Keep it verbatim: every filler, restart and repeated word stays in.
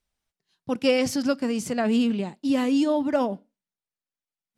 Porque eso es lo que dice la Biblia. Y ahí obró